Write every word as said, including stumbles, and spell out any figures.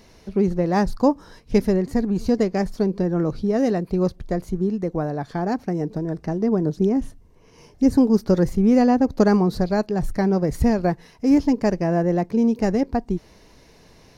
Ruiz Velasco, jefe del Servicio de Gastroenterología del antiguo Hospital Civil de Guadalajara. Fray Antonio Alcalde, buenos días. Y es un gusto recibir a la doctora Montserrat Lascano Becerra. Ella es la encargada de la clínica de hepatitis.